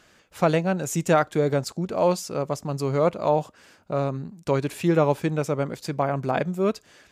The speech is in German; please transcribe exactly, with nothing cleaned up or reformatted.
verlängern. Es sieht ja aktuell ganz gut aus, äh, was man so hört auch, ähm, deutet viel darauf hin, dass er beim F C Bayern bleiben wird.